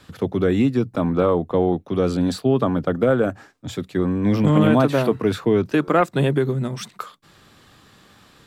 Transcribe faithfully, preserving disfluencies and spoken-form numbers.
кто куда едет, там, да, у кого куда занесло там, и так далее. Но все-таки нужно ну, понимать, да. что происходит. Ты прав, но я бегаю в наушниках.